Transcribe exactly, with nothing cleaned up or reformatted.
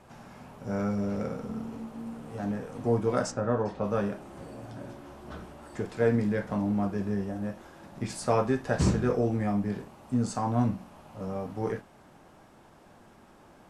e, yəni qoyduğu əsərlər ortada. Yəni, götürək milli ekonomi modeli, yəni iqtisadi təhsili olmayan bir insanın e, bu